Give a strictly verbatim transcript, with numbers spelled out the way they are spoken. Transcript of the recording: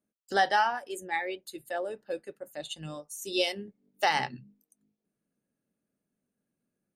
Vladar is married to fellow poker professional Cien Pham.